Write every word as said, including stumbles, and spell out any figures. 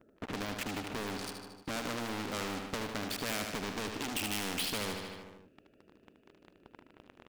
production, because not only are we both on staff, but we're both engineers, so